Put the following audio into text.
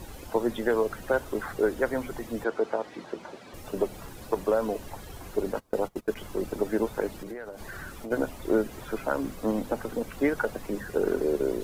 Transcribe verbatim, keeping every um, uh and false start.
wypowiedzi wielu ekspertów. Ja wiem, że tych interpretacji co, co do problemu, który nas teraz dotyczy tego wirusa, jest wiele. Natomiast y, słyszałem natomiast kilka takich y,